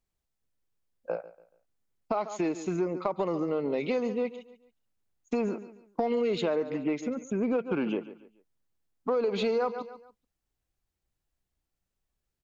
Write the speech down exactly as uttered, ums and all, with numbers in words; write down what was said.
Taksi sizin kapınızın önüne gelecek. Siz konumu işaretleyeceksiniz, sizi götürecek. Böyle bir şey yaptık.